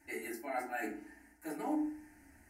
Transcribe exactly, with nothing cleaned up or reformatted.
As far as like, cause no